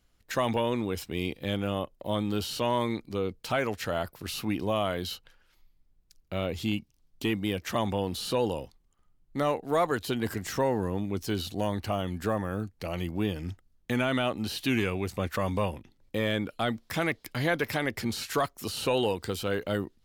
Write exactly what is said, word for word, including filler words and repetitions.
trombone with me, and uh, on this song, the title track for Sweet Lies, uh, he gave me a trombone solo. Now, Robert's in the control room with his longtime drummer, Donnie Wynn, and I'm out in the studio with my trombone. And I'm kind of, I had to kind of construct the solo because I, I